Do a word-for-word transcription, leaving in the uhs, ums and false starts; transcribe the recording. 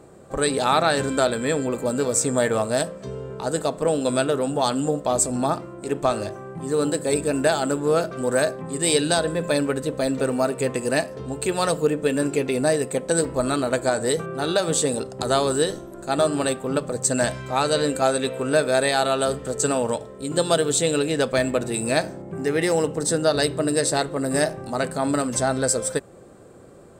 அப்புறம் யாராக இருந்தாலுமே உங்களுக்கு வந்து வசியமாயிடுவாங்க. அதுக்கப்புறம் உங்கள் மேலே ரொம்ப அன்பும் பாசமாக இருப்பாங்க. இது வந்து கை கண்ட அனுபவ முறை. இதை எல்லாருமே பயன்படுத்தி பயன்பெறுமாறு கேட்டுக்கிறேன். முக்கியமான குறிப்பு என்னன்னு கேட்டிங்கன்னா, இது கெட்டதுக்கு பண்ணால் நடக்காது. நல்ல விஷயங்கள், அதாவது கணவன் மனைக்குள்ள பிரச்சனை, காதலின் காதலிக்குள்ள வேற யாராலாவது பிரச்சனை வரும், இந்த மாதிரி விஷயங்களுக்கு இதை பயன்படுத்திக்கங்க. இந்த வீடியோ உங்களுக்கு பிடிச்சிருந்தால் லைக் பண்ணுங்கள், ஷேர் பண்ணுங்கள், மறக்காமல் நம்ம சேனலை சப்ஸ்கிரைப்